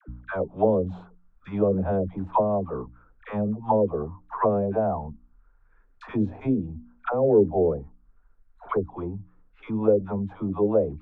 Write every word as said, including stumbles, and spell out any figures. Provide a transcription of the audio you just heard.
At once, the unhappy father and mother cried out, "'Tis he, our boy." Quickly, he led them to the lake.